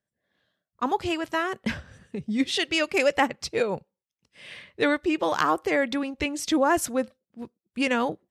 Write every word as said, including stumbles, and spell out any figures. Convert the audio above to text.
I'm okay with that. You should be okay with that too. There were people out there doing things to us with, you know,